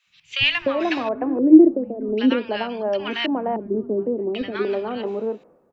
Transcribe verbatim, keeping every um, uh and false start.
சேலம் சேலம் மாவட்டம் உளுந்தூர்பேட்டை மெயின் ரோட்ல தான் அங்க முத்துமலை அப்படின்னு சொல்லிட்டு ஒரு மலை கோயில்ல தான் அந்த முருகர்